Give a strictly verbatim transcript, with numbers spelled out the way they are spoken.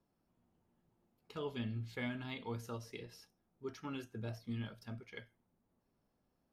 Kelvin, Fahrenheit or Celsius: which one is the best unit of temperature?